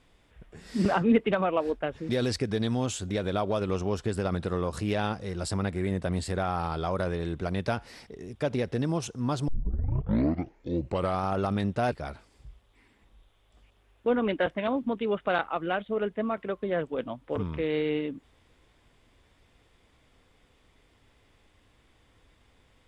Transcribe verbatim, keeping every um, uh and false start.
A mí me tira más la bota, sí. Días que tenemos, Día del Agua, de los Bosques, de la Meteorología. Eh, la semana que viene también será la Hora del Planeta. Eh, Katia, ¿tenemos más motivos para lamentar? Bueno, mientras tengamos motivos para hablar sobre el tema, creo que ya es bueno, porque... Mm.